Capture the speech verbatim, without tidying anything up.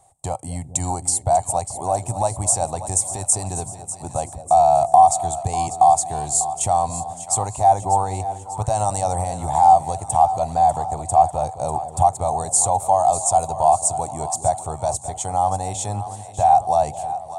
do, you do expect, like like like we said, like this fits into the with like uh, Oscar's bait, Oscar's chum sort of category. But then on the other hand, you have like a Top Gun Maverick that we talked about uh, talked about, where it's so far outside of the box of what you expect for a Best Picture nomination that like